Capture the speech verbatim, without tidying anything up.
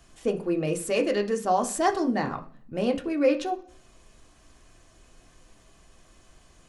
think we may say that it is all settled now. Mayn't we, Rachel?